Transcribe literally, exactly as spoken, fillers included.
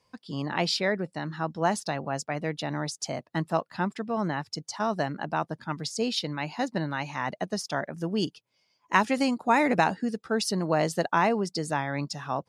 Talking, I shared with them how blessed I was by their generous tip and felt comfortable enough to tell them about the conversation my husband and I had at the start of the week. After they inquired about who the person was that I was desiring to help,